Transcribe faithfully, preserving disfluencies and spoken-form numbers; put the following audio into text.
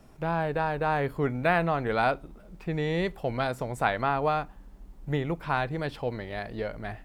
ได้ได้ได้คุณแน่นอนอยู่แล้วทีนี้ผมสงสัยมากว่ามีลูกค้าที่มาชมอย่างเงี้ยเยอะไหม